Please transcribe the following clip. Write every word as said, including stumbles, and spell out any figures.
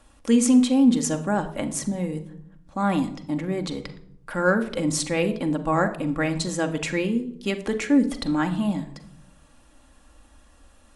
pleasing changes of rough and smooth, pliant and rigid, curved and straight in the bark and branches of a tree, give the truth to my hand.